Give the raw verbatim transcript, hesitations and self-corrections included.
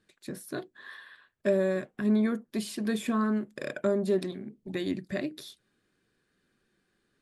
açıkçası. Ee, hani yurt dışı da şu an e, önceliğim değil pek.